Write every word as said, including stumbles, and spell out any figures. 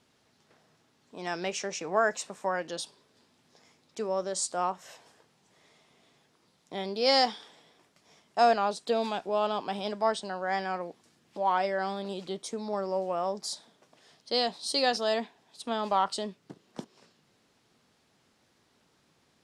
you know, make sure she works before I just do all this stuff. And yeah. Oh, and I was doing my welding up my handlebars and I ran out of wire. I only need to do two more low welds. So yeah, see you guys later. It's my unboxing.